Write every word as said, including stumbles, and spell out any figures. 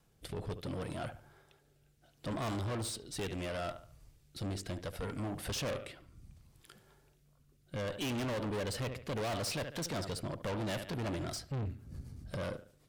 två sjuttonåringar. De anhölls sedermera som misstänkta för mordförsök. Eh, ingen av dem begärdes häktade och alla släpptes ganska snart, dagen efter vill jag minnas. Mm. Eh,